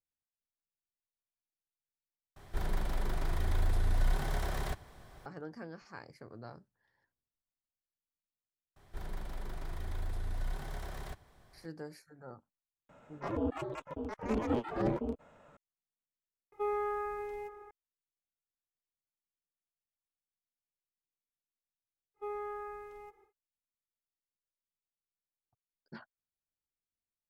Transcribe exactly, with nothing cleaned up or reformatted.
还能看个海什么的。是的，是的，嗯，